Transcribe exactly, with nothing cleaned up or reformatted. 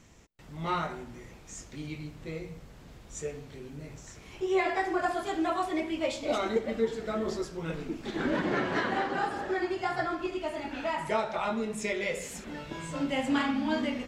Marile spirite se întâlnesc. Iertați-mă, dar soția dumneavoastră ne privește. Da, ne privește, dar nu o să spună nimic. Dar vreau să spună nimic, asta nu împiedică să ne privească. Gata, am înțeles. Sunteți mai mult decât